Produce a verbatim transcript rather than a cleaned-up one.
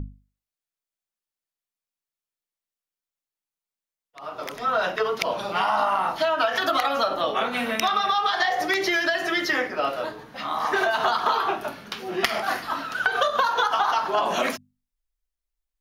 나왔다고 태어날 때부터 아 태어날 때도 말하면서 나왔다고 마마 마마 나이스 투 미츠 나이스 투 미츠 이렇게 나왔다고 아.